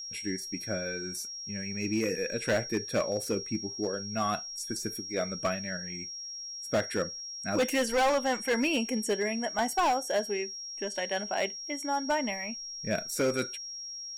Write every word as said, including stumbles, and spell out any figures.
introduced because, you know, you may be attracted to also people who are not specifically on the binary spectrum. Now, which is relevant for me, considering that my spouse, as we've just identified, is non-binary. Yeah, so the